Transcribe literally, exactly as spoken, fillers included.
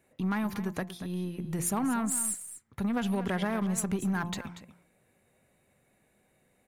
I mają wtedy taki dysonans, ponieważ wyobrażają mnie sobie inaczej.